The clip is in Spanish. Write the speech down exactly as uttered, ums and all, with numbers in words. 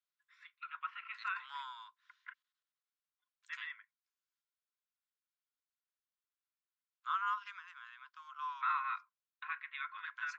Sí, lo que pasa es que, ¿sabes? Como... Dime, dime. No, no, dime, dime, dime tú lo... Ah, ajá, que te iba a comentar